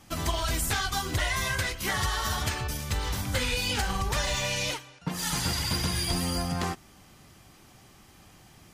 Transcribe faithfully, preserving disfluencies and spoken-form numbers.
The Voice of America, V O A.